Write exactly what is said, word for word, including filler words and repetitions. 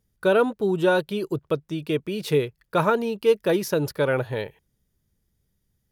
करम पूजा की उत्पत्ति के पीछे कहानी के कई संस्करण हैं।